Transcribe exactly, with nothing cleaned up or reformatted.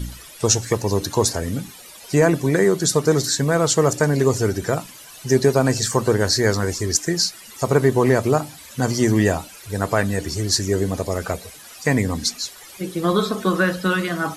τόσο πιο αποδοτικός θα είμαι. Και η άλλη που λέει ότι στο τέλος της ημέρας όλα αυτά είναι λίγο θεωρητικά, διότι όταν έχεις φόρτο εργασίας να διαχειριστείς, θα πρέπει πολύ απλά να βγει η δουλειά για να πάει μια επιχείρηση δύο βήματα παρακάτω. Ποια είναι η γνώμη σας? Ξεκινώντας από το δεύτερο, για να